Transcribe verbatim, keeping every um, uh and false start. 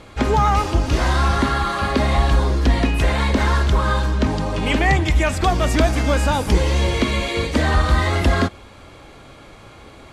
Ni mengi kiasi kwamba siwezi kuhesabu.